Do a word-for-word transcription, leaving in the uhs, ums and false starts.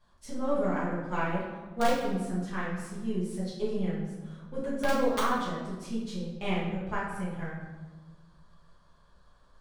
To Mover I replied, liking sometimes to use such idioms, with the double object of teaching and perplexing her.